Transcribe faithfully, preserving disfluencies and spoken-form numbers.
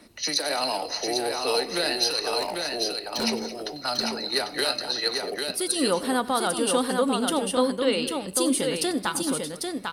居家养老服和院舍养老服，就是我们通常讲的养院的这些服务。最近有看到报道，就是说很多民众都对竞选的政党